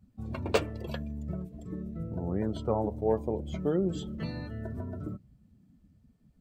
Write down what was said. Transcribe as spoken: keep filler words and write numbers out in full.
We'll reinstall the four Phillips screws.